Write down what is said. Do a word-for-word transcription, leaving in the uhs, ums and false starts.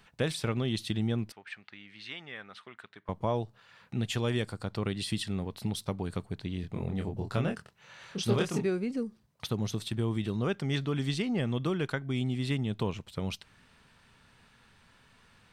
Дальше все равно есть элемент, в общем-то, и везения, насколько ты попал на человека, который действительно вот, ну, с тобой какой-то есть, у него был коннект. Что-то этом... в тебе увидел? Что он что-то в тебе увидел. Но в этом есть доля везения, но доля как бы и невезения тоже, потому что